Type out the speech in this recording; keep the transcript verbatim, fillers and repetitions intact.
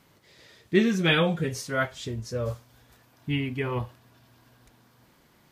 This is my own construction, so here you go.